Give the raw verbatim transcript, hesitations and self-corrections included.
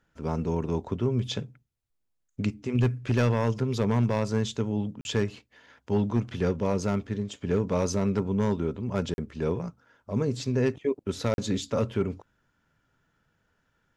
Ben de orada okuduğum için. Gittiğimde pilav aldığım zaman bazen işte bul şey bulgur pilavı, bazen pirinç pilavı, bazen de bunu alıyordum Acem pilavı. Ama içinde et yoktu. Sadece işte atıyorum